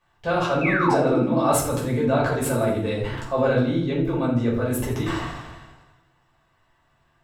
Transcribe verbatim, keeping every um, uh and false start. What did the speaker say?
ಟ ಹನ್ನೊಂದು ಜನರನ್ನು ಆಸ್ಪತ್ರೆಗೆ ದಾಖಲಿಸಲಾಗಿದೆ. ಅವರಲ್ಲಿ ಎಂಟು ಮಂದಿಯ ಪರಿಸ್ಥಿತಿ